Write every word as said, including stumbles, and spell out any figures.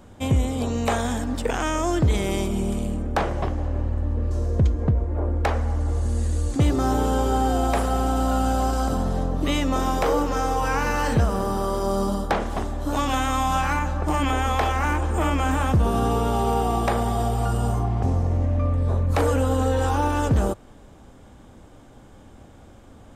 I'm drowning. Mima, Mima, oh my wallow, oh my wa, oh my wa, oh my bo. Kurulano.